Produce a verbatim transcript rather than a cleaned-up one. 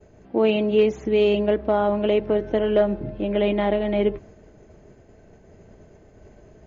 ஓ என் இயேசுவே, எங்கள் பாவங்களை பொறுத்தருளும், எங்களை நரக நெருப்பு